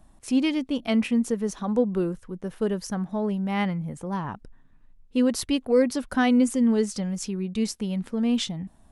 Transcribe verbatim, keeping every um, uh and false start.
seated at the entrance of his humble booth with the foot of some holy man in his lap. He would speak words of kindness and wisdom as he reduced the inflammation.